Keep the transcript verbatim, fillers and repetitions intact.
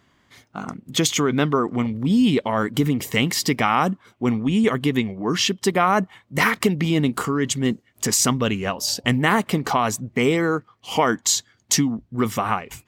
Um, just to remember, when we are giving thanks to God, when we are giving worship to God, that can be an encouragement to somebody else, and that can cause their hearts to revive.